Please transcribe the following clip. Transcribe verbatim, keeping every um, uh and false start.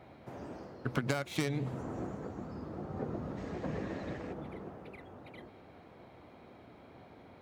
The production.